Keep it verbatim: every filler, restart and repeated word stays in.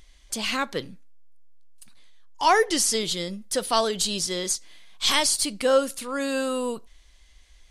to happen. Our decision to follow Jesus has to go through